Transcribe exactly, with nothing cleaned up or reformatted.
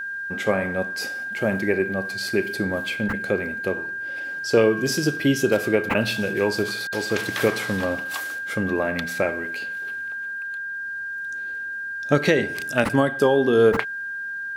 and trying not trying to get it not to slip too much when you're cutting it double. So this is a piece that I forgot to mention, that you also also have to cut from a, from the lining fabric. Okay, I've marked all the